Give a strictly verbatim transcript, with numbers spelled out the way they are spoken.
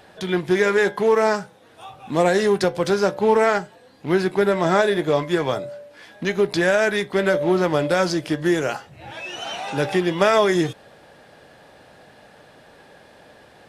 Tulimpigia wewe kura, mara hii utapoteza kura, mwezi kwenda mahali. Nikamwambia bwana, niko tayari kwenda kuuza mandazi Kibera, lakini Maui